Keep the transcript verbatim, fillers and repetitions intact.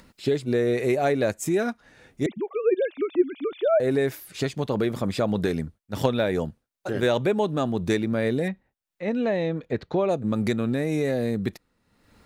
שיש ל-איי איי להציע, יש בו כרגע שלושים ושלושה אלף שש מאות ארבעים וחמישה מודלים, נכון להיום. כן. והרבה מאוד מהמודלים האלה, אין להם את כל המנגנוני